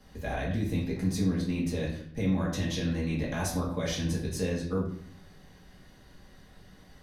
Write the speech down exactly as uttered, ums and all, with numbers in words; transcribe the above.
that. I do think that consumers need to pay more attention. They need to ask more questions. If it says, or